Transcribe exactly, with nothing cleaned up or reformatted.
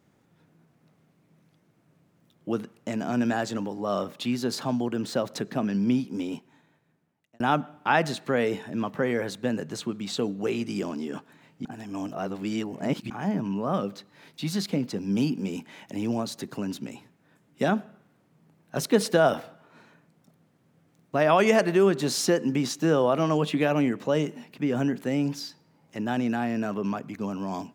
with an unimaginable love. Jesus humbled himself to come and meet me. And I I just pray, and my prayer has been that this would be so weighty on you. I am loved. Jesus came to meet me, and he wants to cleanse me. Yeah? That's good stuff. Like, all you had to do was just sit and be still. I don't know what you got on your plate. It could be a hundred things, and ninety-nine of them might be going wrong.